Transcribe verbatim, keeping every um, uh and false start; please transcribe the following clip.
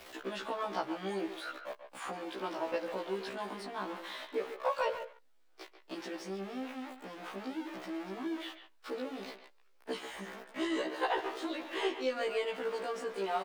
Mas como não estava muito fundo, não estava ao pé do colo do útero, não funcionava. E eu, ok. Introduzi a mesmo, dei no fundinho, bati nas mãos, fui dormir. E a Mariana perguntou-me se eu tinha